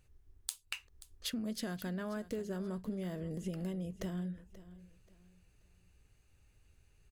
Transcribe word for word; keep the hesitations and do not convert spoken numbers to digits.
kimwe kya kana watezamu makumi abiri nizinga n'itaano.